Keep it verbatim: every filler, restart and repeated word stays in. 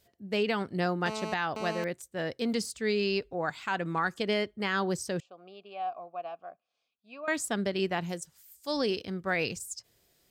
they don't know much about whether it's the industry or how to market it now with social media or whatever. You are somebody that has fully embraced